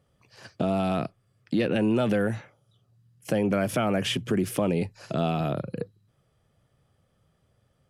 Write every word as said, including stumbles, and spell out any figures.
Uh, yet another thing that I found actually pretty funny. Uh,